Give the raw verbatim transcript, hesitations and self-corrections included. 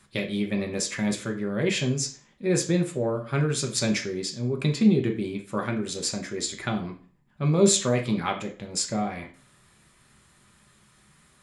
Yet even in its transfigurations, it has been for hundreds of centuries and will continue to be for hundreds of centuries to come, a most striking object in the sky.